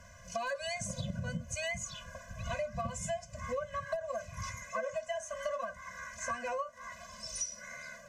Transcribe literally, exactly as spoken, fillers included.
बावीस पंचवीस आणि बासष्ट फोन नंबरवर आरोग्याच्या संदर्भात सांगावं.